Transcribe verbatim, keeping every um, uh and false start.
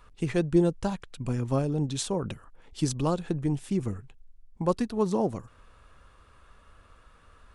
He had been attacked by a violent disorder. His blood had been fevered, but it was over.